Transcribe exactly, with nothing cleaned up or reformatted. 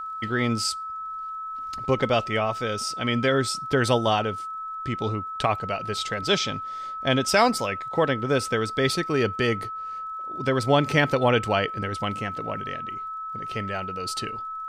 Green's book about The Office, I mean, there's there's a lot of people who talk about this transition. And it sounds like, according to this, there was basically a big... There was one camp that wanted Dwight, and there was one camp that wanted Andy when it came down to those two.